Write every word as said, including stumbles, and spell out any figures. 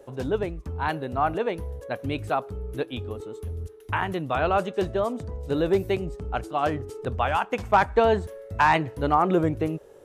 of the living and the non-living that makes up the ecosystem. And in biological terms, the living things are called the biotic factors and the non-living things